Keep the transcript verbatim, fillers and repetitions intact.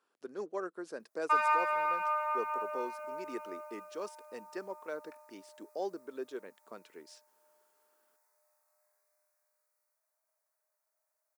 The new Workers' and Peasants' government will propose immediately a just and democratic peace to all the belligerent countries.